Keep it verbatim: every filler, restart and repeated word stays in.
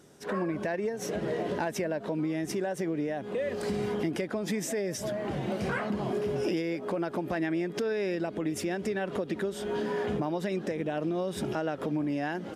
Comunitarias hacia la convivencia y la seguridad. ¿En qué consiste esto? Eh, con acompañamiento de la Policía Antinarcóticos vamos a integrarnos a la comunidad.